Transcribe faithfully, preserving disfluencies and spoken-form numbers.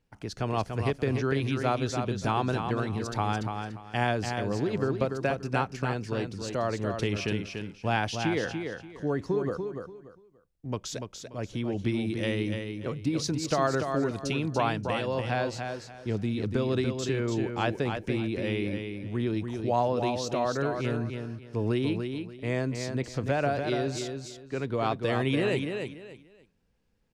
is coming off a hip injury. He's obviously been dominant during his time as a reliever, but that did not translate to the starting rotation last year. Corey Kluber looks like he will be a you know, decent starter for the team. Brian Balo has you know the ability to, I think, be a really quality starter in the league, and Nick Pivetta is going to go out there and eat it.